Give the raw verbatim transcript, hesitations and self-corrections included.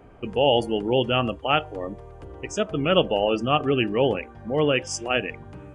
The balls will roll down the platform, except the metal ball is not really rolling, more like sliding.